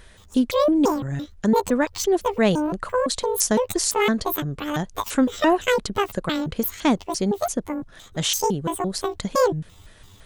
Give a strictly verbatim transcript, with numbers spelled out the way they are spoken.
He drew nearer, and the direction of the rain caused him so to slant Ambler that from her head above the ground his head was invisible, as she was also to him.